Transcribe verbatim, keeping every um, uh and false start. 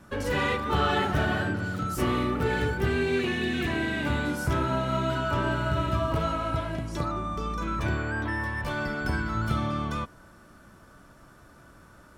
Take my hand, sing with me, stars.